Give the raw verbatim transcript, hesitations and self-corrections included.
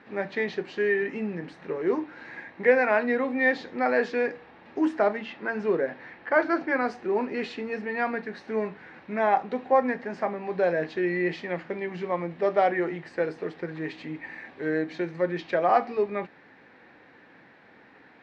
na cieńsze przy innym stroju. Generalnie również należy ustawić menzurę. Każda zmiana strun, jeśli nie zmieniamy tych strun na dokładnie ten same modele, czyli jeśli na przykład nie używamy D'Addario X R sto czterdzieści yy, przez dwadzieścia lat lub na